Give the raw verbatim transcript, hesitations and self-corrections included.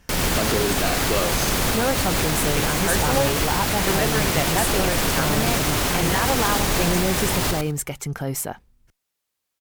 really that close. Miller Tompkins said, personally, remembering that nothing is permanent and not allowing things. They noticed the flames getting closer.